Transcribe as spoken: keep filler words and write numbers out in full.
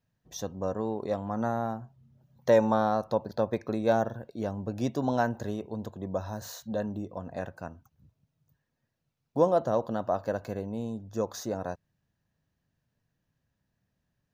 episode baru yang mana tema topik-topik liar yang begitu mengantri untuk dibahas dan di on air-kan. Gue gak tahu kenapa akhir-akhir ini jokes yang rat